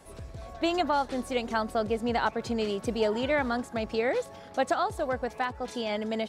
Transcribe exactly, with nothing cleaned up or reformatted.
Being involved in Student Council gives me the opportunity to be a leader amongst my peers, but to also work with faculty and administrators